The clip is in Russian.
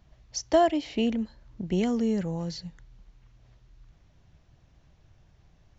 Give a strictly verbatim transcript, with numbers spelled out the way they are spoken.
старый фильм белые розы